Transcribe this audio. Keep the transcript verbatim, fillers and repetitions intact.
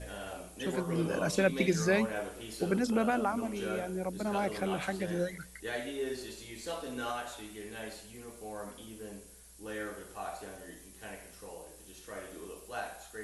شوف ال- الاسئله بتيجي ازاي. وبالنسبه بقى للعملي يعني ربنا معاك، خلي الحاجه تدعي لك. The idea is just to use something notch so you get a nice uniform, even layer of epoxy on there. You can kind of control it. If you just try to do it with a flat scrape